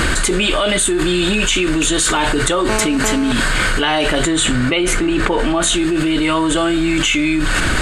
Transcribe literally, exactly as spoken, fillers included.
to be honest with you, YouTube was just like a joke thing to me. Like, I just basically put my stupid videos on YouTube,